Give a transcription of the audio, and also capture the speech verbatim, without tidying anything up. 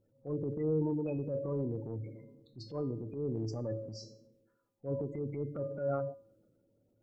olgu teenimine, mida toimigu, mis toimigu teenisametis, olgu keegi õpetaja,